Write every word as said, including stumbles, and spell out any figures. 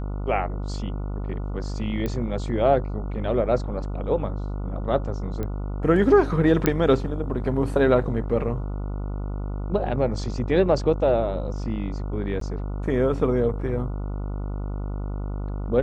Claro, sí, porque pues si vives en una ciudad, ¿con quién hablarás? Con las palomas, con las ratas, no sé. Pero yo creo que escogería el primero, simplemente porque me gustaría hablar con mi perro. Bueno, bueno, si, si tienes mascota, sí, sí podría ser. Sí, debe ser divertido. Bueno.